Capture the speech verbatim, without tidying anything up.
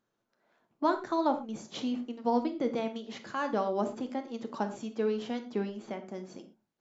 One count of mischief involving the damaged car door was taken into consideration during sentencing